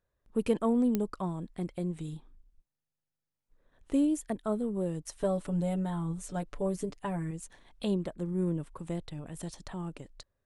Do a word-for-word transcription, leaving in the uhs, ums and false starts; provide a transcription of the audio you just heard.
We can only look on and envy." These and other words fell from their mouths like poisoned arrows aimed at the ruin of Corvetto as at a target.